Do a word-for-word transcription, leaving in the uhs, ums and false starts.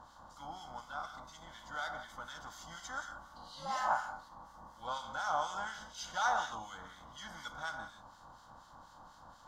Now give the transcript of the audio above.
School will now continue to drag on your financial future? Yeah. Well, now there's Child Away using the patent